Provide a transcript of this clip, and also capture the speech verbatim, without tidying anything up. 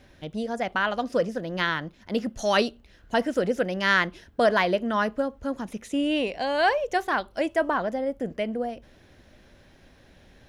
ไอพี่เข้าใจป้าเราต้องสวยที่สุดในงานอันนี้คือ point point คือสวยที่สุดในงานเปิดไหล่เล็กน้อยเพื่อเพิ่มความเซ็กซี่เอ้ยเจ้าสาวเอ้ยเจ้าบ่าวก็จะได้ตื่นเต้นด้วย